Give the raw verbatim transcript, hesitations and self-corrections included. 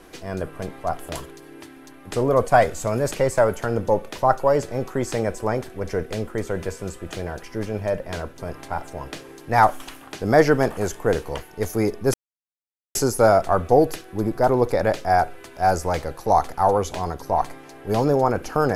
and the print platform. It's a little tight, so in this case I would turn the bolt clockwise, increasing its length, which would increase our distance between our extrusion head and our print platform. Now, the measurement is critical. If we, this, this is the, our bolt, we've got to look at it at, as like a clock, hours on a clock. We only want to turn